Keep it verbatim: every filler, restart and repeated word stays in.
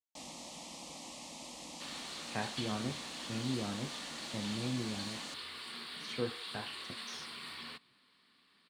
Cationic, anionic, and nanionic surfactants.